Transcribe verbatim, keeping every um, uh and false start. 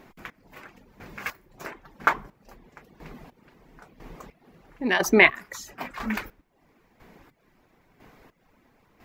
And that's Max.